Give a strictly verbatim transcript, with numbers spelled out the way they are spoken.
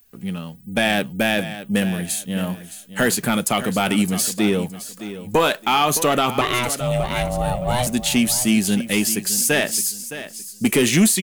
you know, bad, bad memories, you know. Hurts to kind of talk about it even still. But I'll start off by asking you, was the Chiefs season a success? Because you see